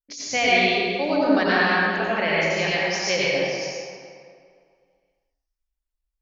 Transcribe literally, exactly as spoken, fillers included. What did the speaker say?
Celi fou anomenat en referència a Ceres.